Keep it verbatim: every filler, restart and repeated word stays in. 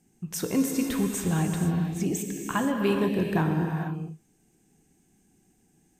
zur Institutsleitung. Sie ist alle Wege gegangen.